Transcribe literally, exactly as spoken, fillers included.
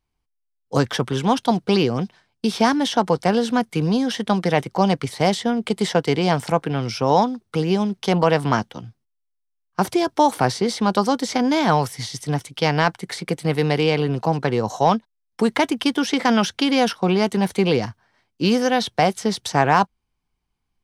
Ο εξοπλισμός των πλοίων είχε άμεσο αποτέλεσμα τη μείωση των πειρατικών επιθέσεων και τη σωτηρία ανθρώπινων ζώων, πλοίων και εμπορευμάτων. Αυτή η απόφαση σηματοδότησε νέα όθηση στην ναυτική ανάπτυξη και την ευημερία ελληνικών περιοχών, που οι κάτοικοί τους είχαν ως κύρια σχολεία την ναυτιλία: Ύδρας, Πέτσες, Ψαρά.